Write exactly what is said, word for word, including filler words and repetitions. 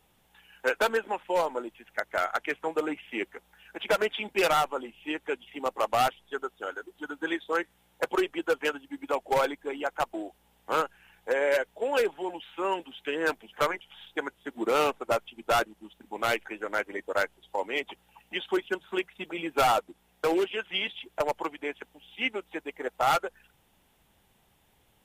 Da mesma forma, Letícia Cacá, a questão da lei seca. Antigamente imperava a lei seca de cima para baixo, dizendo assim, olha, no dia das eleições é proibida a venda de bebida alcoólica e acabou. Né? É, com a evolução dos tempos, principalmente do sistema de segurança, da atividade dos tribunais regionais eleitorais principalmente, isso foi sendo flexibilizado. Então hoje existe, é uma providência possível de ser decretada,